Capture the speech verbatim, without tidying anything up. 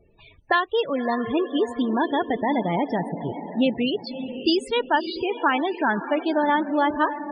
ताकि उल्लंघन की सीमा का पता लगाया जा सके। ये ब्रीच तीसरे पक्ष के फाइनल ट्रांसफर के दौरान हुआ था,